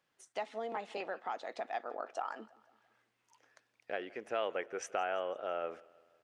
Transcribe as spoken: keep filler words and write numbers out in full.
It's definitely my favorite project I've ever worked on. Yeah, you can tell like the style of